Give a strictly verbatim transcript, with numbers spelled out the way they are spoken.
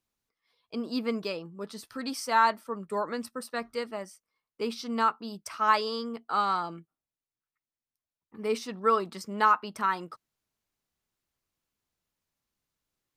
an even game, which is pretty sad from Dortmund's perspective, as they should not be tying. Um, they should really just not be tying.